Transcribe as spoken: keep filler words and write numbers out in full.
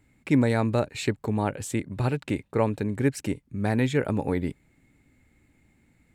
ꯀꯤ ꯃꯌꯥꯝꯕ ꯁꯤꯕꯀꯨꯃꯥꯔ ꯑꯁꯤ ꯚꯥꯔꯠꯀꯤ ꯀ꯭ꯔꯣꯝꯞꯇꯟ ꯒ꯭ꯔꯤꯚꯁꯀꯤ ꯃꯦꯅꯦꯖꯔ ꯑꯃ ꯑꯣꯏꯔꯤ꯫